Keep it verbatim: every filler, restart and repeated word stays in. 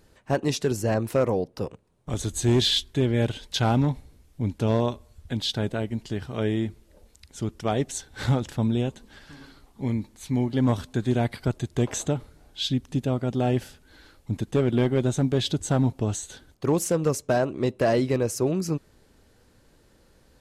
hat uns der Sam verraten. Also zuerst wäre Jamo und da entsteht eigentlich auch so die Vibes halt vom Lied. Und das Mogli macht dann direkt gerade den Text da, schreibt die da gerade live und dann wird schauen, wie das am besten zusammenpasst. Trotzdem das Band mit den eigenen Songs und